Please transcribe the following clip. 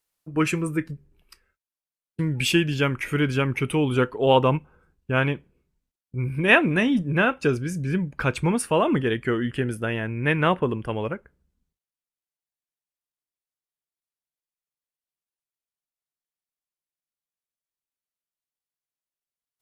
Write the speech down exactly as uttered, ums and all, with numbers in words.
başımızdaki, şimdi bir şey diyeceğim, küfür edeceğim, kötü olacak o adam. Yani ne ne ne yapacağız biz? Bizim kaçmamız falan mı gerekiyor ülkemizden yani? Ne ne yapalım tam olarak?